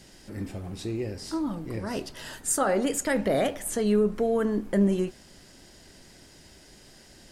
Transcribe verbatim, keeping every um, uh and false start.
In pharmacy, yes. Oh, yes. Great. So let's go back. So you were born in the U K.